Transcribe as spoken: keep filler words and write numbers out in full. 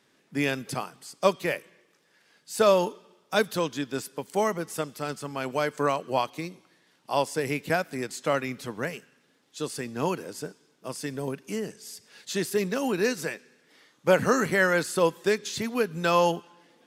the end times. Okay, so I've told you this before, but sometimes when my wife are out walking, I'll say, hey, Kathy, it's starting to rain. She'll say, no, it isn't. I'll say, no, it is. She'll say, no, it isn't. But her hair is so thick, she would know